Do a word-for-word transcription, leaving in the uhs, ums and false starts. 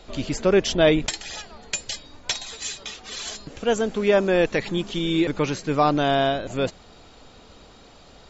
historycznej. Prezentujemy techniki wykorzystywane w